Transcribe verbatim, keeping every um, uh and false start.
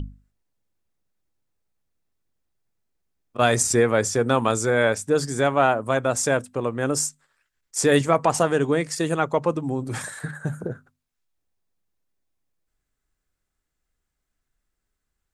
Vai ser, vai ser. Não, mas é, se Deus quiser, vai, vai dar certo. Pelo menos se a gente vai passar vergonha, que seja na Copa do Mundo.